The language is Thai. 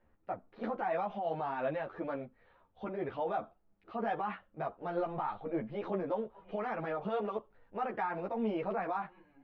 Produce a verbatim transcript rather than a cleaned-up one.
แต่พี่เข้าใจว่าพอมาแล้วเนี่ยคือมันคนอื่นเขาแบบเข้าใจปะแบบมันลำบากคนอื่นพี่คนอื่นต้องโพสต์อนามัยมาเพิ่มแล้วมาตรการมันก็ต้องมีเข้าใจปะ